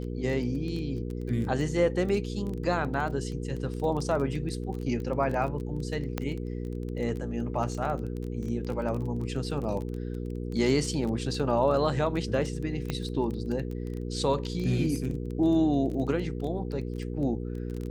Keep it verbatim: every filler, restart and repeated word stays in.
E aí, Sim. às vezes é até meio que enganado, assim, de certa forma, sabe? Eu digo isso porque eu trabalhava como C L T é, também ano passado, e eu trabalhava numa multinacional. E aí, assim, a multinacional, ela realmente dá esses benefícios todos, né? Só que sim, sim. O, o grande ponto é que, tipo,